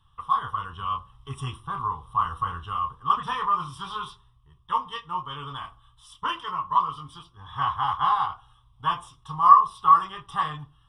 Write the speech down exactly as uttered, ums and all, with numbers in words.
firefighter job, it's a federal firefighter job. And let me tell you, brothers and sisters, it don't get no better than that. Speaking of brothers and sisters, ha ha ha, that's tomorrow starting at ten.